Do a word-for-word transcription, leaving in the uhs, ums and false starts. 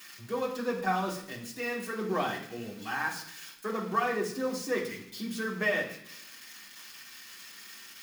Go up to the palace and stand for the bride, old lass, for the bride is still sick and keeps her bed.